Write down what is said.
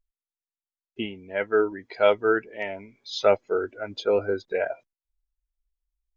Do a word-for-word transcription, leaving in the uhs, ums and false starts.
He never recovered and suffered until his death.